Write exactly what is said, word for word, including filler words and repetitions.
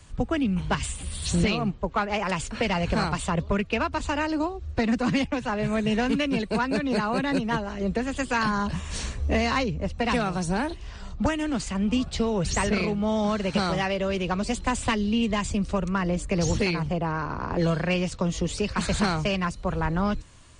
un poco en impasse, sí. ¿no? Un poco a, a la espera de qué va a pasar, porque va a pasar algo, pero todavía no sabemos ni dónde, ni el cuándo, ni la hora, ni nada. Y entonces esa... Eh, ahí, esperando. ¿Qué va a pasar? Bueno, nos han dicho, o está sí. el rumor de que ah. puede haber hoy, digamos, estas salidas informales que le gustan sí. hacer a los reyes con sus hijas, esas ah. cenas por la noche.